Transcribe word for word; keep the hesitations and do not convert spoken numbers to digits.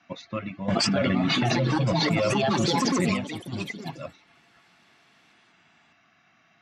apostólico, la religión es conocida por sus experiencias significativas.